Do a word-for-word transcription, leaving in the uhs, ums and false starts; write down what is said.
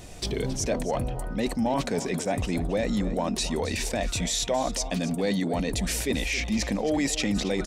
To do it. Step one, make markers exactly where you want your effect to start and then where you want it to finish. These can always change later.